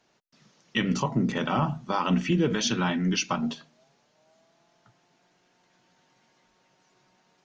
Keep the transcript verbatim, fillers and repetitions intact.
Im Trockenkeller waren viele Wäscheleinen gespannt.